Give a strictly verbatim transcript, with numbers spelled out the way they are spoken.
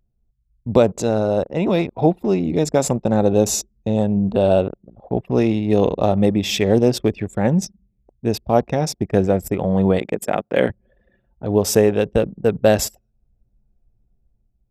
But uh, anyway, hopefully you guys got something out of this, and uh, hopefully you'll uh, maybe share this with your friends, this podcast, because that's the only way it gets out there. I will say that the the best